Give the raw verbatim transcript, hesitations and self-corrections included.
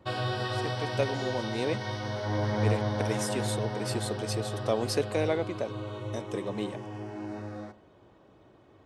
Siempre está como con nieve, pero es precioso, precioso, precioso. Está muy cerca de la capital, entre comillas.